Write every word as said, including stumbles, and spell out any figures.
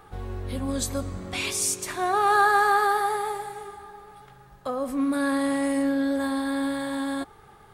It was the best time of my life.